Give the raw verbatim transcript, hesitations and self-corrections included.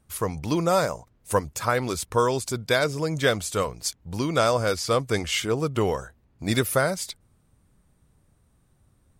From Blue Nile. From timeless pearls to dazzling gemstones, Blue Nile has something she'll adore. Need it fast?